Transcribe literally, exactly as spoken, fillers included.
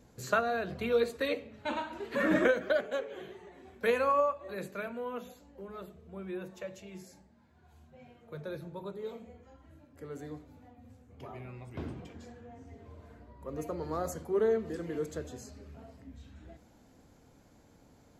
Sala del tío este. Pero les traemos unos muy videos chachis. Cuéntales un poco, tío. ¿Qué les digo? Que wow. Vienen unos videos chachis. Cuando esta mamada se cure, vienen videos chachis.